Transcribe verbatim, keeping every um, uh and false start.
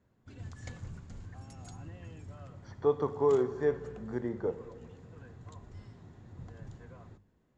Что такое эффект Грига?